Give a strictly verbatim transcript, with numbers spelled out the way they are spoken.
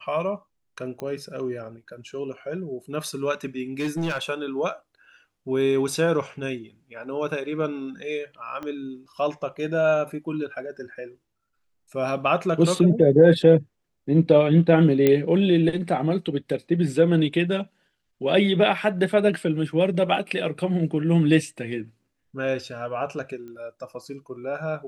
حارة كان كويس قوي يعني، كان شغله حلو وفي نفس الوقت بينجزني عشان الوقت و- وسعره حنين يعني. هو تقريبا ايه عامل خلطة كده في كل الحاجات الحلوة. فهبعت لك بص انت رقم. يا باشا، انت انت اعمل ايه، قول لي اللي انت عملته بالترتيب الزمني كده، واي بقى حد فادك في المشوار ده بعت لي ارقامهم كلهم لستة كده. ماشي، هبعت لك التفاصيل كلها